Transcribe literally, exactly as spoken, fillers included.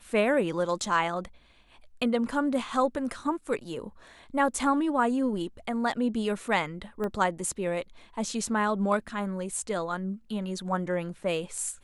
fairy, little child, and am come to help and comfort you. Now tell me why you weep, and let me be your friend," replied the spirit, as she smiled more kindly still on Annie's wondering face.